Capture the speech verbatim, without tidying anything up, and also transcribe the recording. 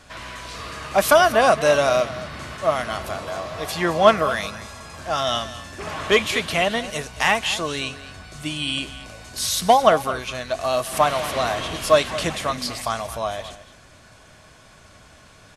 I found out that, uh, or not found out, if you're wondering, um, Big Tree Canyon is actually the smaller version of Final Flash. It's like Kid Trunks' Final Flash.